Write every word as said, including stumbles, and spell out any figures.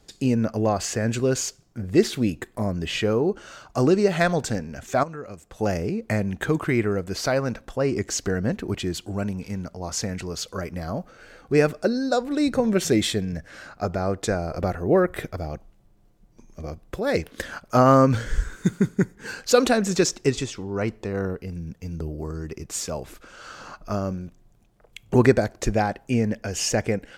in Los Angeles. This week on the show, Olivia Hamilton, founder of Play and co-creator of the Silent Play Experiment, which is running in Los Angeles right now. We have a lovely conversation about uh, about her work, about about play. Um, sometimes it's just it's just right there in in the word itself. Um, We'll get back to that in a second.